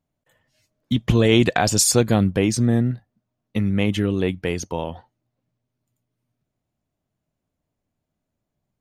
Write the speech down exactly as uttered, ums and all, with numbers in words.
He played as a second baseman in Major League Baseball.